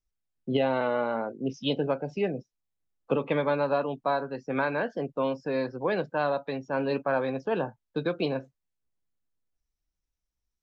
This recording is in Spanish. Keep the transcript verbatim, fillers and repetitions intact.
ya mis siguientes vacaciones. Creo que me van a dar un par de semanas, entonces, bueno, estaba pensando ir para Venezuela. ¿Tú qué opinas?